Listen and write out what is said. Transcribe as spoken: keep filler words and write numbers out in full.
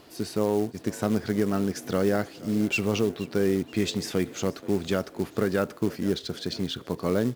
Są w tych samych regionalnych strojach i przywożą tutaj pieśni swoich przodków, dziadków, pradziadków i jeszcze wcześniejszych pokoleń.